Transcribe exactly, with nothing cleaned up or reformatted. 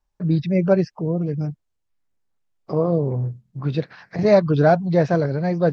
बीच में एक बार स्कोर देखा। ओह, गुजरात, ऐसे यार गुजरात मुझे ऐसा लग रहा है ना इस बार